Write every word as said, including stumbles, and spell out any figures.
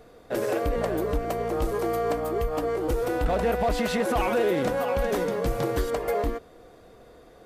قادر باشيشي صاحبي